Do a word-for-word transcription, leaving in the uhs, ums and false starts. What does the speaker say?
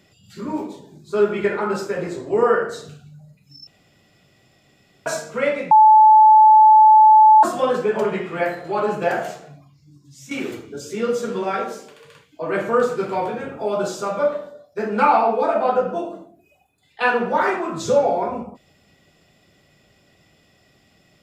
truth so that we can understand His words. Let's crack it. The first one has been already cracked. What is that? Seal. The seal symbolizes or refers to the covenant or the sabbath. Then now, what about the book? And why would John